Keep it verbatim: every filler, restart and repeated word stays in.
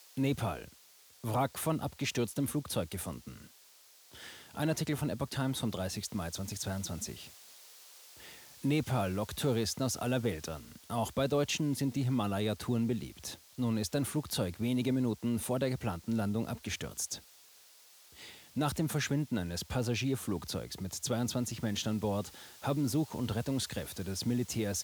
Nepal. Wrack von abgestürztem Flugzeug gefunden. Ein Artikel von Epoch Times vom dreißigsten Mai zweitausendzweiundzwanzig. Nepal lockt Touristen aus aller Welt an. Auch bei Deutschen sind die Himalaya-Touren beliebt. Nun ist ein Flugzeug wenige Minuten vor der geplanten Landung abgestürzt. Nach dem Verschwinden eines Passagierflugzeugs mit zweiundzwanzig Menschen an Bord haben Such- und Rettungskräfte des Militärs